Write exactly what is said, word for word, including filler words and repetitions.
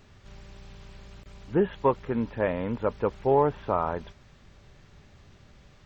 This book contains up to four sides